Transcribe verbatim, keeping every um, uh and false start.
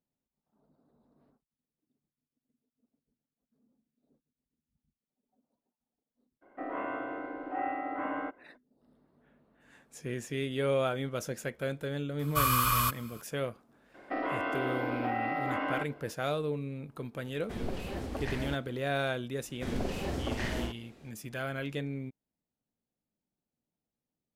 Sí, sí, yo a mí me pasó exactamente también lo mismo en, en- en boxeo. Estuve un, un sparring pesado de un compañero que tenía una pelea al día siguiente y, y necesitaban a alguien